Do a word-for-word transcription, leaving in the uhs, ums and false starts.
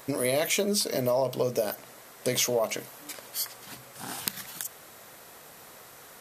reactions, and I'll upload that. Thanks for watching.